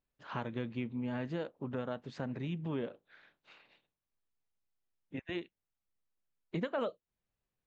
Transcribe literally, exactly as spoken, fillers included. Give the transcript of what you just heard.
Harga gamenya aja udah ratusan ribu ya. Itu itu kalau